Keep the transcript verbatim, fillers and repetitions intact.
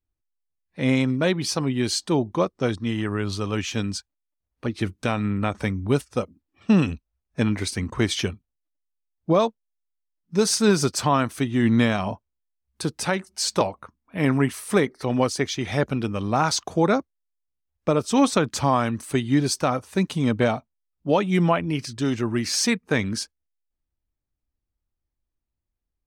And maybe some of you have still got those New Year resolutions, but you've done nothing with them. Hmm, an interesting question. Well, this is a time for you now to take stock and reflect on what's actually happened in the last quarter, but it's also time for you to start thinking about what you might need to do to reset things